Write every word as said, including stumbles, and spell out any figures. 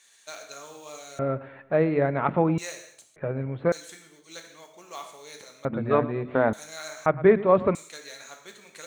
لا ده هو اي يعني عفويات. يعني المسلسل الفيلم بيقول لك ان هو كله عفويات عامه بالظبط يعني. فعلا. انا حبيته اصلا يعني حبيته من كلام